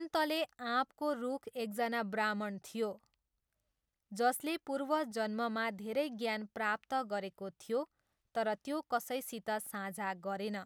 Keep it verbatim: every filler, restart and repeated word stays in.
तले आँपको रुख एकजना ब्राह्मण थियो, जसले पूर्वजन्ममा धेरै ज्ञान प्राप्त गरेको थियो तर त्यो कसैसित साझा गरेन।